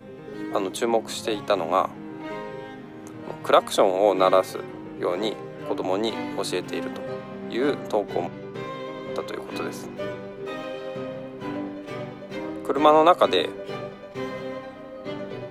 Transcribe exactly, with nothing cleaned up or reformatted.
あの注目していたのが、クラクションを鳴らすように子供に教えているという投稿もあったということです。車の中で